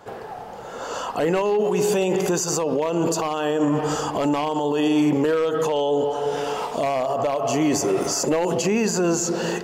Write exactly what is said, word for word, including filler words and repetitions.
I know we think this is a one-time anomaly, miracle uh, about Jesus. No, Jesus